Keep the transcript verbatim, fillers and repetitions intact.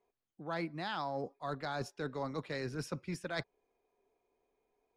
right now are guys, they're going, okay, is this a piece that I